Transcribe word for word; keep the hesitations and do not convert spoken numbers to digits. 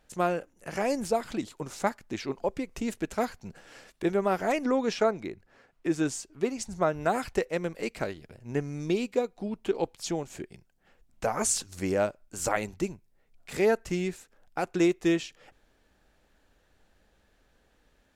mal rein sachlich und faktisch und objektiv betrachten, wenn wir mal rein logisch rangehen, ist es wenigstens mal nach der M M A-Karriere eine mega gute Option für ihn. Das wäre sein Ding. Kreativ, athletisch,